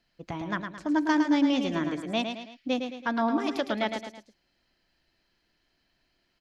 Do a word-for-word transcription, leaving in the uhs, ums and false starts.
みたいな、そんな感じのイメージなんですね。で、あの前ちょっとね、